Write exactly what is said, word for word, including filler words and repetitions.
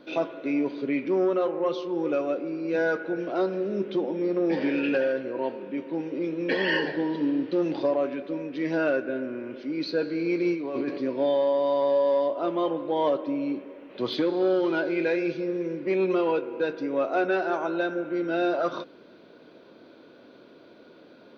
الحق يخرجون الرسول وإياكم أن تؤمنوا بالله ربكم إن كنتم خرجتم جهادا في سبيلي وابتغاء مرضاتي تسرون إليهم بالمودة وأنا أعلم بما أخفى